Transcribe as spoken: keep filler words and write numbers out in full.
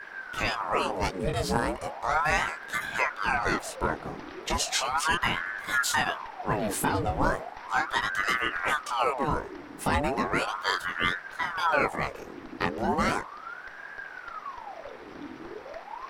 Can't read that you designed it, brother. Shut your mouth, Sparkle. Just change your name. Seven. When you found the one, you'll get it delivered right to your door. Finding the rating agent can be nerve-wracking. And we'll wait.